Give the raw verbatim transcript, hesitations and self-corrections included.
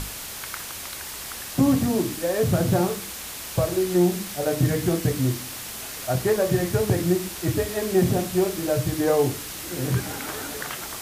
Toujours, il y a un sachant parmi nous à la direction technique. Parce que la direction technique était un échantillon de la C E D E A O.